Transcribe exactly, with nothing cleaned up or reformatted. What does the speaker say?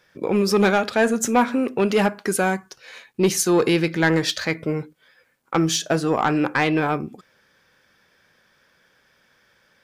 um so eine Radreise zu machen. Und ihr habt gesagt, nicht so ewig lange Strecken am, also an einer